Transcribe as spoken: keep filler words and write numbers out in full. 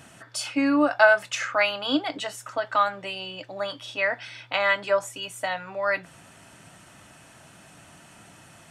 two of training, just click on the link here and you'll see some more